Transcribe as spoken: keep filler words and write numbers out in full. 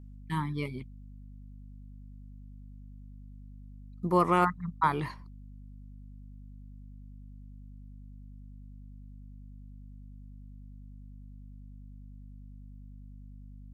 Ah, ya, ya. Borraba las malas.